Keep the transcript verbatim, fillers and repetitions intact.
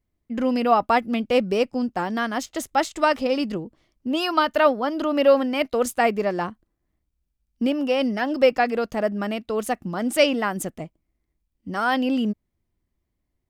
ರೂಮಿರೋ ಅಪಾರ್ಟ್‌ಮೆಂಟೇ ಬೇಕೂಂತ ನಾನ್ ಅಷ್ಟ್ ಸ್ಪಷ್ಟವಾಗ್ ಹೇಳಿದ್ರೂ ನೀವ್ ಮಾತ್ರ ಒಂದ್ ರೂಮಿರೋವನ್ನೇ ತೋರ್ಸ್ತಾ ಇದೀರಲ! ನಿಮ್ಗೆ ನಂಗ್ ಬೇಕಾಗಿರೋ ಥರದ್ ಮನೆ ತೋರ್ಸಕ್ ಮನ್ಸೇ ಇಲ್ಲ ಅನ್ಸತ್ತೆ. ನಾನ್ ಇಲ್ಲ್